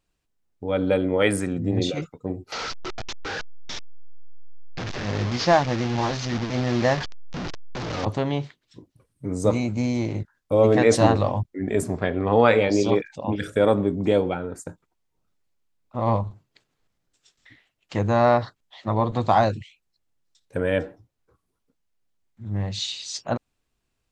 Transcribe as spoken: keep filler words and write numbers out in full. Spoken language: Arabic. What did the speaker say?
ولا المعز لدين الله ماشي. الحكم؟ آه، دي سهلة، دي المعز لدين الله اه فاطمي. دي بالظبط. دي هو دي من كانت سهلة، اسمه اه. من اسمه فعلا، ما هو يعني ال- بالظبط، اه. الاختيارات بتجاوب على نفسها. اه كده احنا برضه تعادل. تمام. ماشي، اسأل.